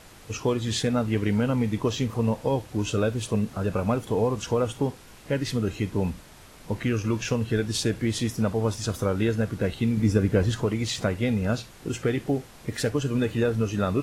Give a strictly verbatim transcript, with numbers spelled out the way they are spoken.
προσχώρηση σε ένα διευρυμένο αμυντικό σύμφωνο όκους, αλλά έθεσε στον αδιαπραγμάτευτο όρο της χώρας του για τη συμμετοχή του. Ο κ. Λούξον χαιρέτησε επίσης την απόφαση της Αυστραλίας να επιταχύνει τις διαδικασίες χορήγησης ηθαγένειας για τους περίπου εξακόσιες εβδομήντα χιλιάδες Νεοζηλανδούς